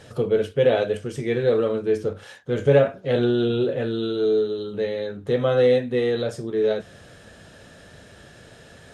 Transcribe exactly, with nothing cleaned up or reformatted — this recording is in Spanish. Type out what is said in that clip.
Pero espera, después si quieres hablamos de esto. Pero espera, el, el, del tema de, de la seguridad.